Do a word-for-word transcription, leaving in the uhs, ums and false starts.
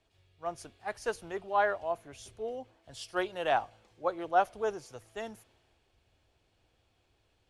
Run some excess MIG wire off your spool and straighten it out. What you're left with is the thin